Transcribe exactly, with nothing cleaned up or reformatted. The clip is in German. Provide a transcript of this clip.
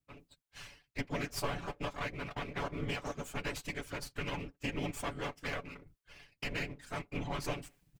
Und die Polizei hat nach eigenen Angaben mehrere Verdächtige festgenommen, die nun verhört werden. In den Krankenhäusern